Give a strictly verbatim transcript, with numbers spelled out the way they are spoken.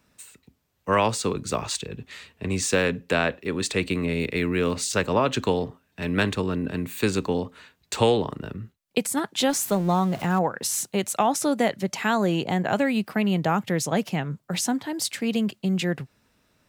are also exhausted. And he said that it was taking a, a real psychological and mental and, and physical toll on them. It's not just the long hours. It's also that Vitaly and other Ukrainian doctors like him are sometimes treating injured